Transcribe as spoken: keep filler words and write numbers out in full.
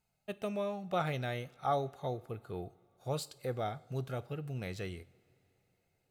एटमाव बाहायनाय आव-फावफोरखौ हस्त एबा मुद्राफोर बुंनाय जायो।